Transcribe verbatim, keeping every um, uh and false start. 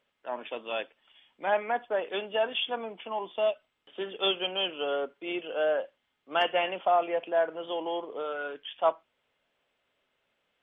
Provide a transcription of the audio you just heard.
danışacağıq. Məhəmməd bəy, öncəliklə mümkün olsa siz özünüz bir ə, mədəni fəaliyyətləriniz olur, ə, kitab